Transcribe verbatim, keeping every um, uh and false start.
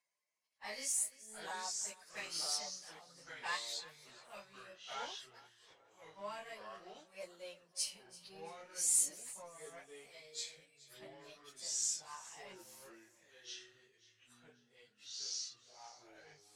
I just love the question on the back of your book. What are you willing to lose for a connected life?